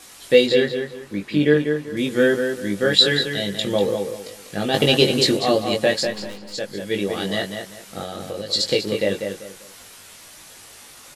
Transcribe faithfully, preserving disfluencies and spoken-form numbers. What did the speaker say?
phaser, repeater, reverb, reverser, and tremolo. Now I'm not going to get into all of the effects, I have a separate video on that, uh, but let's just take a look at it.